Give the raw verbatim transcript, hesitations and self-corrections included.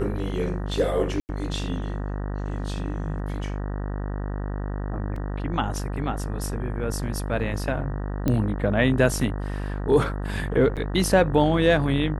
de áudio e de, e de vídeo. Que massa, que massa. Você viveu assim uma experiência única, né? Ainda assim, o, eu, isso é bom e é ruim